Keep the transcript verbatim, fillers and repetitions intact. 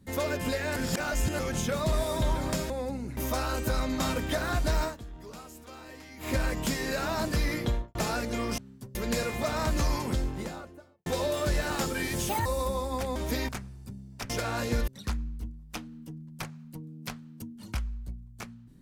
Твой плен красный лучом, фата Моргана, глаз твоих океаны погруж в нирвану. Я тобой обречен, ты шают.